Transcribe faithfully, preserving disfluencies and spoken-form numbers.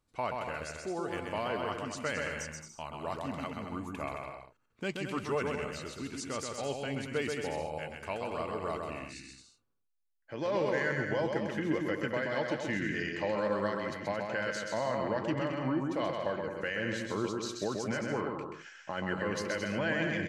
Podcast for and by Rockies fans on Rocky Mountain Rooftop. Thank you for joining us as we discuss all things baseball and Colorado Rockies. Hello and welcome to Affected by Altitude, a Colorado Rockies podcast on Rocky Mountain Rooftop, part of the Fans First Sports Network. I'm your host, Evan Lang, and